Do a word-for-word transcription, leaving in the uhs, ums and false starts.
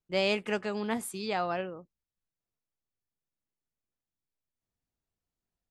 De él, creo que en una silla o algo.